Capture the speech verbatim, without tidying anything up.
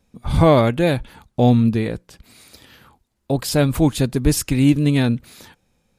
hörde om det. Och sen fortsätter beskrivningen.